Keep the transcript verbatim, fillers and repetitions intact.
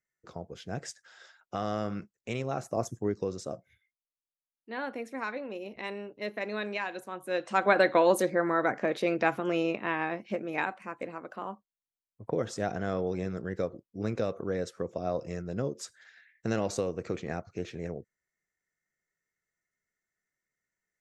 accomplish next. Um, any last thoughts before we close this up? No, thanks for having me. And if anyone, yeah, just wants to talk about their goals or hear more about coaching, definitely uh, hit me up. Happy to have a call. Of course. Yeah, I know. We'll again link up, link up Rhea's profile in the notes, and then also the coaching application. Again, we'll